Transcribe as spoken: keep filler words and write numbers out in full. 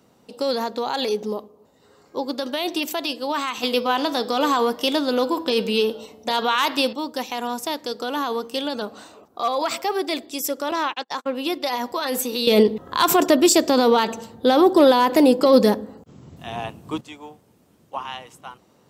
kooda hadduu alla idmo ugu dambeyntii fadhiga waxaa xildhibaanada golaha wakiilada lagu qaybiyay daabacadii buugga xeer hoosaadka golaha wakiilada oo wax ka bedelkiisa golaha cod aqlabiyada ah ku ansixiyeen afarta bisha toddobaad laba kun labaatan iyo kow. guddigu waxa haystaan